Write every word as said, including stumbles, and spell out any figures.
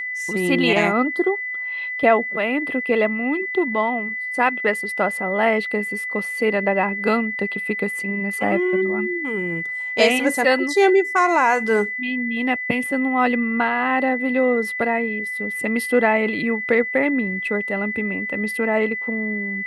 O Sim, é. ciliantro, que é o coentro, que ele é muito bom, sabe, para essas tosse alérgica, essas coceiras da garganta que fica assim nessa época do ano. Hum, esse você Pensa não no, tinha me falado. menina, pensa num óleo maravilhoso para isso. Você misturar ele e o peppermint, hortelã-pimenta, misturar ele com